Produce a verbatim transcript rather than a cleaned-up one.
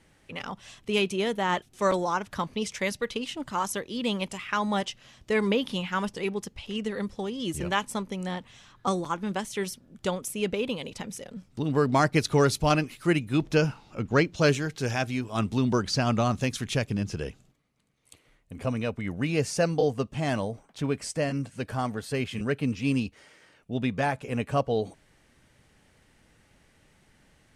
now. The idea that for a lot of companies, transportation costs are eating into how much they're making, how much they're able to pay their employees. Yep. And that's something that a lot of investors don't see abating anytime soon. Bloomberg Markets correspondent Kriti Gupta, a great pleasure to have you on Bloomberg Sound On. Thanks for checking in today. And coming up, we reassemble the panel to extend the conversation. Rick and Jeannie will be back in a couple